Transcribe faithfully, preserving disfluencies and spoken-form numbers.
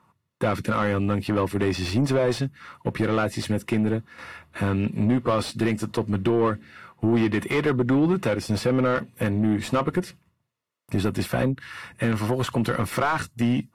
David en Arjan, dank je wel voor deze zienswijze op je relaties met kinderen. Um, nu pas dringt het tot me door hoe je dit eerder bedoelde tijdens een seminar en nu snap ik het. Dus dat is fijn. En vervolgens komt er een vraag die